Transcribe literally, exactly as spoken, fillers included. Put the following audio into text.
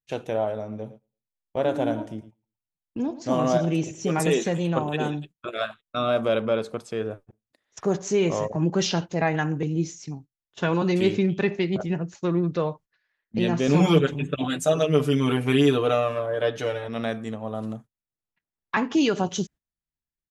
Shutter Island. O era No, Tarantino? non No, sono no, è sicurissima che sia Scorsese, di Nolan. Scorsese. Eh, No, è vero, è vero, è Scorsese. Scorsese, Oh, comunque Shutter Island bellissimo. Cioè uno dei miei sì. film preferiti in assoluto. Mi In è venuto perché assoluto. stavo pensando al mio film preferito, però no, no, hai ragione, non è di Nolan. Anche io faccio